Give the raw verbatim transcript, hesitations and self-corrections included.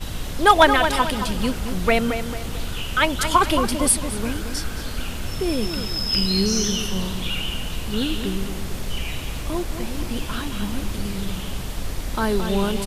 No, I'm not talking to you, Grim. I'm talking to this great, big, beautiful Ruby. Oh, baby, I want you. I want